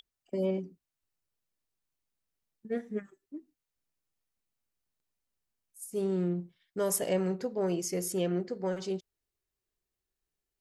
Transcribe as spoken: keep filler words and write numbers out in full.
É. Uhum. Sim. Nossa, é muito bom isso. E assim, é muito bom a gente